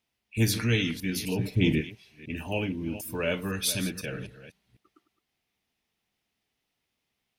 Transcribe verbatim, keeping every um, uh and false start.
His grave is located in Hollywood Forever Cemetery.